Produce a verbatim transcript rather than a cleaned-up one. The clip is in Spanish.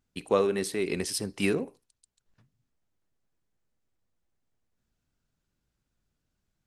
adecuado en ese, en ese sentido.